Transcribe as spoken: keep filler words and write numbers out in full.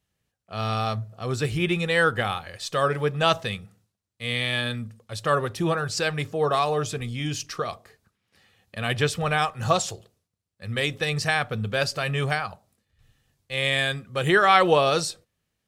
Uh, I was a heating and air guy. I started with nothing, and I started with two hundred seventy-four dollars in a used truck. And I just went out and hustled and made things happen the best I knew how. And but here I was